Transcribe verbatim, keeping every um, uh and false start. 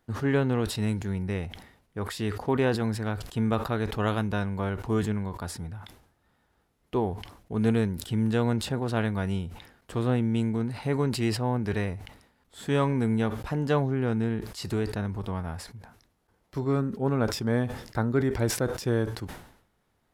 훈련으로 진행 중인데 역시 코리아 정세가 긴박하게 돌아간다는 걸 보여주는 것 같습니다. 또 오늘은 김정은 최고사령관이 조선인민군 해군 지휘 사원들의 수영 능력 판정 훈련을 지도했다는 보도가 나왔습니다. 북은 오늘 아침에 단거리 발사체 두